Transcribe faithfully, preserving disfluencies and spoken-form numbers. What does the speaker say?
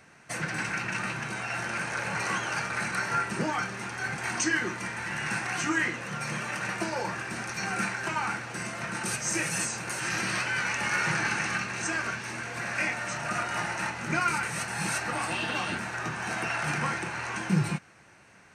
One, two, three, four, five, six, seven, eight, nine. Come on, come on.